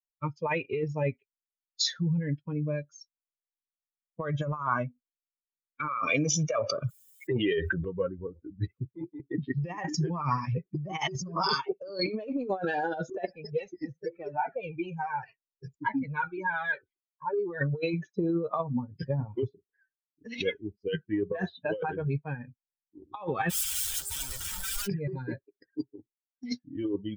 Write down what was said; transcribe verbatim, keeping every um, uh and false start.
a flight is like two hundred twenty bucks for July. Oh, and this is Delta. Yeah, because nobody wants to be. That's why. That's why. Oh, you make me want to uh, second guess this because I can't be hot. I cannot be hot. I be wearing wigs too. Oh my god. That was sexy about that's, that's not gonna be fun. Oh, I get hot. You'll be